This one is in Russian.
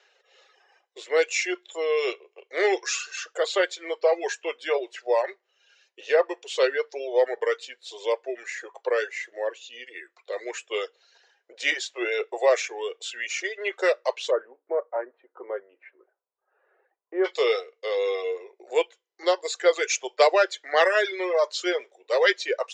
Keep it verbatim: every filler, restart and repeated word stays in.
Значит, ну, касательно того, что делать вам, я бы посоветовал вам обратиться за помощью к правящему архиерею, потому что действия вашего священника абсолютно антиканоничны. Это, э, вот надо сказать, что давать моральную оценку, давайте